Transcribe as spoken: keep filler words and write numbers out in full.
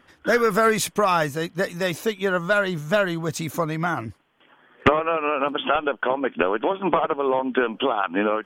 They were very surprised. They, they they think you're a very, very witty, funny man. No, no, no, I'm a stand-up comic now. It wasn't part of a long-term plan, you know.